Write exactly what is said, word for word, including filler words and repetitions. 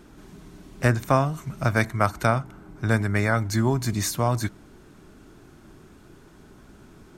Elle forme, avec Martha, l'un des meilleurs duos de l'histoire du